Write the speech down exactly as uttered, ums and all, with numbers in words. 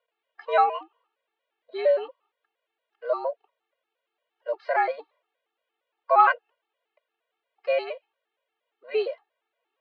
nhung dương lục lục sấy con kế vía